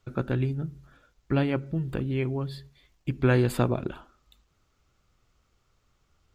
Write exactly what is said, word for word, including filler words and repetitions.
Catalina, playa Punta Yeguas y playa Zabala.